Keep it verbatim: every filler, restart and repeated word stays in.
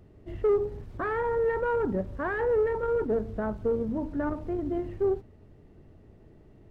Choux, à la mode, à la mode, savez-vous planter des choux?